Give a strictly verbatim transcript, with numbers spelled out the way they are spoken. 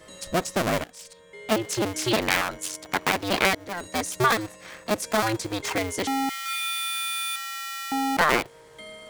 What's the latest? A T and T announced that by the end of this month, it's going to be transitioned. But